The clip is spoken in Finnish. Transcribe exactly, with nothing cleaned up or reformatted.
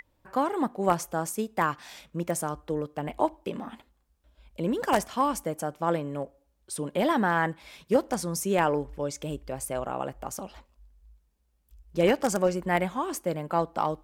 Karma kuvastaa sitä, mitä sä oot tullut tänne oppimaan. Eli minkälaiset haasteet sä oot valinnut sun elämään, jotta sun sielu voisi kehittyä seuraavalle tasolle. Ja jotta sä voisit näiden haasteiden kautta auttaa